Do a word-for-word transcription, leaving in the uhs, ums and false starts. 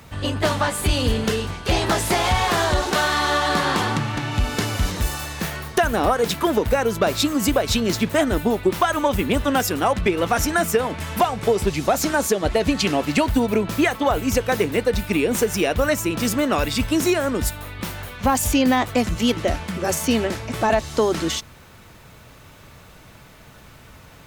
Então vacine quem você ama. Tá na hora de convocar os baixinhos e baixinhas de Pernambuco para o Movimento Nacional pela Vacinação. Vá a um posto de vacinação até vinte e nove de outubro e atualize a caderneta de crianças e adolescentes menores de quinze anos. Vacina é vida. Vacina é para todos.